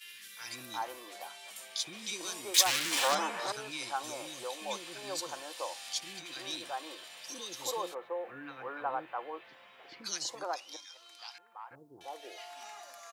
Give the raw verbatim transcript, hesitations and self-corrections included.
아닙니다. 아닙니다. 김기관 전 수상의 영모 통역을 하면서 김기관이 풀어져서 올라갔다고 생각하시면 됩니다. 라고